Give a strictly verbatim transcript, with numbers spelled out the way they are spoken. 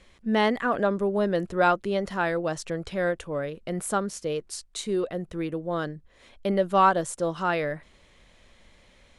Men outnumber women throughout the entire Western Territory, in some states two and three to one, in Nevada still higher.